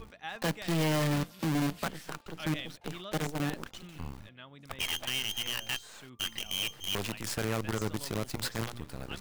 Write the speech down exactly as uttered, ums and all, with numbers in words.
Tak je padesát procent. Složitý seriál bude ve vysílacím schématu televize.